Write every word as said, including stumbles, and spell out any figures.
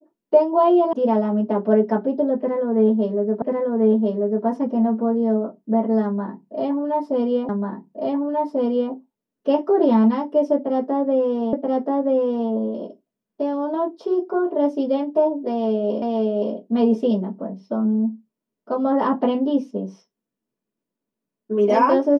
Tengo ahí a la, tira la mitad, por el capítulo tres lo dejé, lo que pasa lo dejé, lo que pasa es que no he podido verla más. Es una serie, más, es una serie que es coreana, que se trata de, se trata de, de unos chicos residentes de, de medicina, pues son como aprendices. Mira, Entonces